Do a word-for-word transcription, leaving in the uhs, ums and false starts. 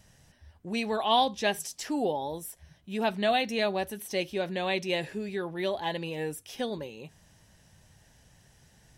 We were all just tools. You have no idea what's at stake. You have no idea who your real enemy is. Kill me.